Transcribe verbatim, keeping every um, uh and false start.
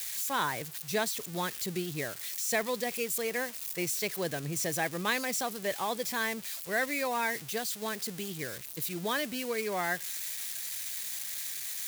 five just want to be here. Several decades later, they stick with him. He says, I remind myself of it all the time. Wherever you are, just want to be here. If you want to be where you are,